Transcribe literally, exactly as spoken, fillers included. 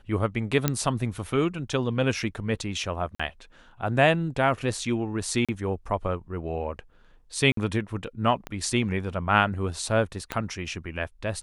You have been given something for food until the military committees shall have met, and then doubtless you will receive your proper reward, seeing that it would not be seemly that a man who has served his country should be left destitute.